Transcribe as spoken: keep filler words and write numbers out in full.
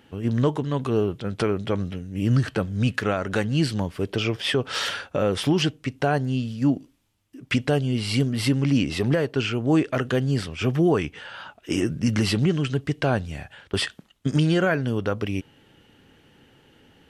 и много-много там, там, иных там микроорганизмов. Это же все служит питанию, питанию зем, земли. Земля – это живой организм, живой. И для земли нужно питание. То есть минеральное удобрение.